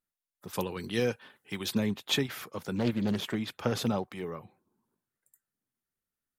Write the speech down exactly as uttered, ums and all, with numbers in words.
The following year, he was named Chief of the Navy Ministry's Personnel Bureau.